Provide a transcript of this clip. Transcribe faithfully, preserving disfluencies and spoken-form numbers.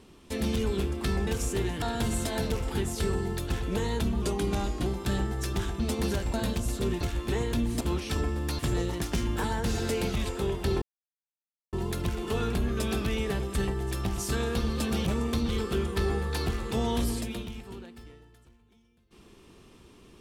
Le coup accélère sa l'oppression, même dans la tempête, nous a pas sous les mêmes fauchons. Fait aller jusqu'au bout, relever la tête, se tenir debout, poursuivre la quête.